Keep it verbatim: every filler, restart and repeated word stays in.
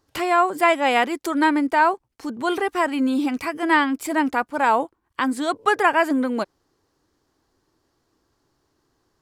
जोबथायाव जायगायारि टुर्नामेन्टआव फुटबल रेफारिनि हेंथागोनां थिरांथाफोराव आं जोबोद रागा जोंदोंमोन!